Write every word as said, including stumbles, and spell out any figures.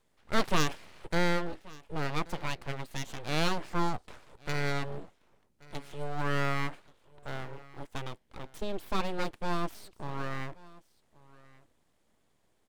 Okay. Um, well, that's a great conversation. I hope, um, if you were, um, within a, a team setting like this, or,